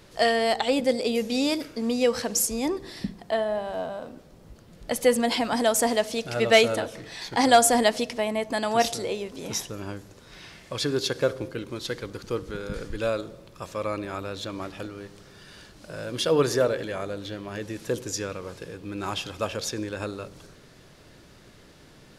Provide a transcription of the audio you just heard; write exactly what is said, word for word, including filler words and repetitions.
عيد الأيوبيل المية وخمسين. أستاذ ملحم أهلا وسهلا فيك أهلا ببيتك. أهلا وسهلا فيك بيناتنا، نورت الأيوبيل. تسلم يا حبيبتي. أول شيء بدي أتشكركم كلكم، أتشكر الدكتور بلال قفراني على الجامعة الحلوة. مش أول زيارة إلي على الجامعة، هيدي ثالث زيارة بعتقد من عشر إحدى عشر سنة لهلا.